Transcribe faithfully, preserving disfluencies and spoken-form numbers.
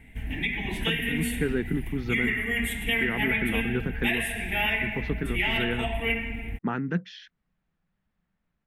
بص كده زي توم كروز زمان بيلعب لك العربيات الحلوه الباصات اللي ما فيش زيها، ما عندكش